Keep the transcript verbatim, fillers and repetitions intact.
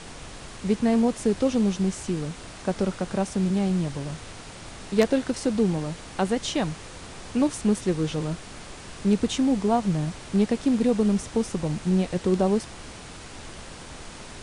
Ведь на эмоции тоже нужны силы, которых как раз у меня и не было. Я только все думала, а зачем? Ну, в смысле выжила. Не почему главное, никаким гребаным способом мне это удалось.